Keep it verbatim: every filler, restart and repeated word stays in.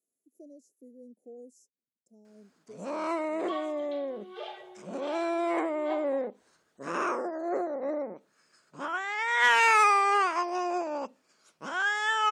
Finished figuring course, time,